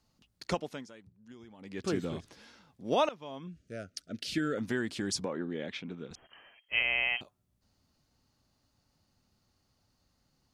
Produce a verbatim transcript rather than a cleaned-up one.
A couple things I really want to get please, to, though. Please. One of them, yeah. I'm cur- I'm very curious about your reaction to this.